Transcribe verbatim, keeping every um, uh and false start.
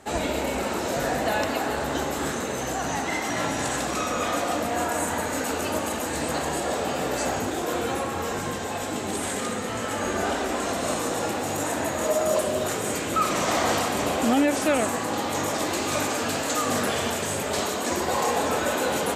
Номер сорок.